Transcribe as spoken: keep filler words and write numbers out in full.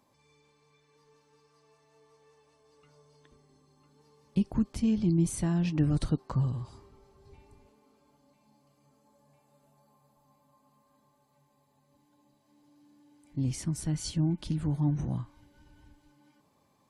Écoutez les messages de votre corps. Les sensations qu'il vous renvoie.